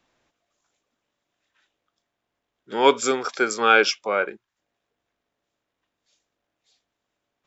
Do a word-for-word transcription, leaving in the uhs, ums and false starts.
вот зинг ты знаешь парень